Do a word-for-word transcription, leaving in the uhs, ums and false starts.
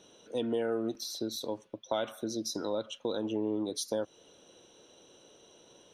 Emeritus of Applied Physics and Electrical Engineering at Stanford.